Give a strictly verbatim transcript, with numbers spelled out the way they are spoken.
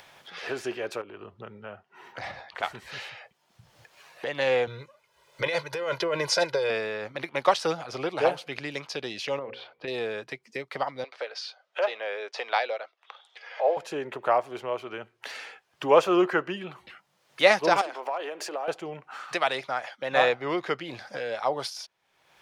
helst ikke af toilettet, men ja. Klart. Men, øh, men ja, men det var, det var en interessant, øh, men, men godt sted. Altså Little ja. House, vi kan lige linke til det i show notes. Det, det, det kan varmt anbefales ja. til en, øh, til en lejelørdag. Og til en kop kaffe, hvis man også vil det. Du har også været ude at køre bil. Ja, der har jeg. På vej hen til lejestuen. Det var det ikke, nej. Men nej. Øh, vi var ude at køre bil. Øh, august